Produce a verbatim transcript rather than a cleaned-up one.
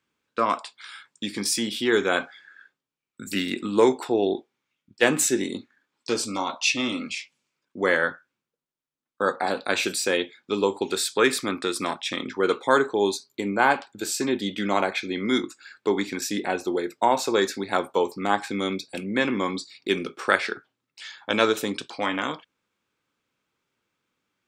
dot, you can see here that the local density does not change, where, or I should say, the local displacement does not change, where the particles in that vicinity do not actually move. But we can see as the wave oscillates, we have both maximums and minimums in the pressure. Another thing to point out